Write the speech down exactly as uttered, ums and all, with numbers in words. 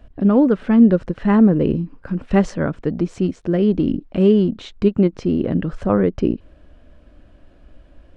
An older friend of the family, confessor of the deceased lady, age, dignity, and authority,